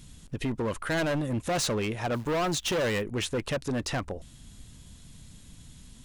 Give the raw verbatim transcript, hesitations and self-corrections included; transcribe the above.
The people of Crannon in Thessaly had a bronze chariot which they kept in a temple.